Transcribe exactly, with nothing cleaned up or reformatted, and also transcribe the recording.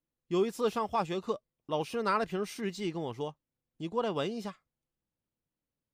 有一次上化学课，老师拿了瓶试剂跟我说：“你过来闻一下。”